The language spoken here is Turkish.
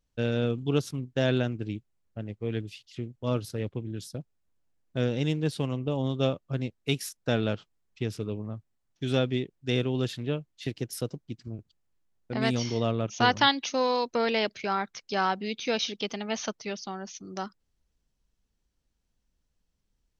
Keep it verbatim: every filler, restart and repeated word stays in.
Ee, burasını değerlendireyim. Hani böyle bir fikri varsa yapabilirsem. Ee, eninde sonunda onu da hani exit derler piyasada buna. Güzel bir değere ulaşınca şirketi satıp gitmek. Ve Evet. milyon dolarlar kazanmak. Zaten çoğu böyle yapıyor artık ya. Büyütüyor şirketini ve satıyor sonrasında.